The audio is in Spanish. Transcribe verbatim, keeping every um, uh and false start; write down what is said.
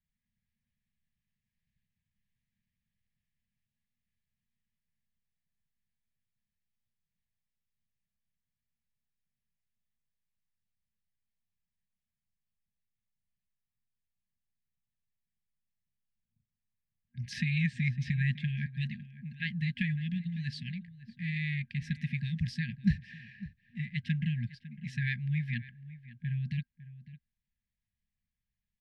Sí, sí, sí, de hecho es gótico. Hay- De hecho hay un mapa como de Sonic eh, que es certificado por Sega, eh, hecho en Roblox y se ve muy bien. Pero tal